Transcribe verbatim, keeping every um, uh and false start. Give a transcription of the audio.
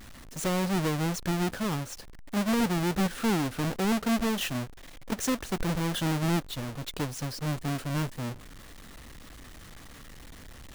Society will thus be recast, and labour will be free from all compulsion, except the compulsion of nature, which gives us nothing for nothing.